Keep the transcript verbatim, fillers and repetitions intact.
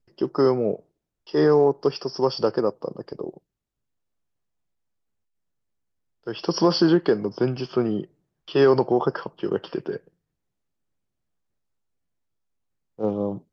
結局もう、慶応と一橋だけだったんだけど、一橋受験の前日に慶応の合格発表が来てて、うん、